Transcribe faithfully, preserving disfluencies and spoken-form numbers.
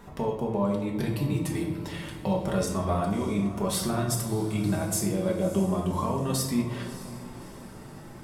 Po povojni prekinitvi o praznovanju in poslanstvu Ignacijevega doma duhovnosti